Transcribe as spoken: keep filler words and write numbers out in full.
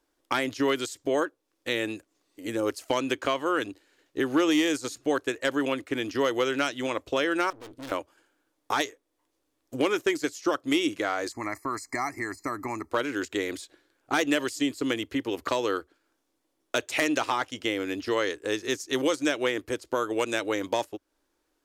I enjoy the sport, and, you know, it's fun to cover, and it really is a sport that everyone can enjoy, whether or not you want to play or not. But, you know, I one of the things that struck me, guys, when I first got here and started going to Predators games, I'd never seen so many people of color attend a hockey game and enjoy it. It's, it wasn't that way in Pittsburgh. It wasn't that way in Buffalo.